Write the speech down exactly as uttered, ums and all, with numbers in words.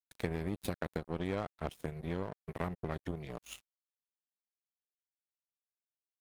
que de dicha categoría ascendió Rampla Juniors.